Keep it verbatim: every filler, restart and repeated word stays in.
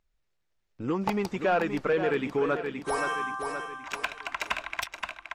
Non dimenticare di premere l'icona